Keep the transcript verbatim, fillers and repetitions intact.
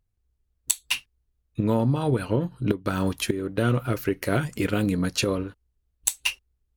Ngo ma oweko Lubanga ocweyo dano Afrika i rangi macol?